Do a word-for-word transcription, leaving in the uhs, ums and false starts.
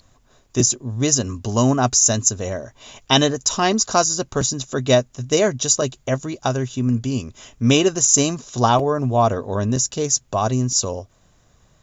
this risen, blown-up sense of air, and it at times causes a person to forget that they are just like every other human being, made of the same flour and water, or in this case, body and soul.